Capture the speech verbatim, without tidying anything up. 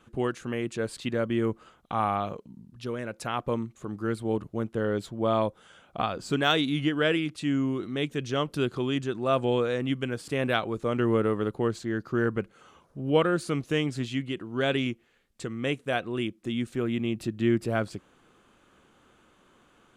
Porch from H S T W. Uh, Joanna Topham from Griswold went there as well. Uh, so now you get ready to make the jump to the collegiate level, and you've been a standout with Underwood over the course of your career. But what are some things as you get ready to make that leap that you feel you need to do to have success?